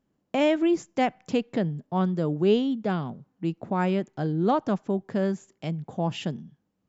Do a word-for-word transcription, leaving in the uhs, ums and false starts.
every step taken on the way down required a lot of focus and caution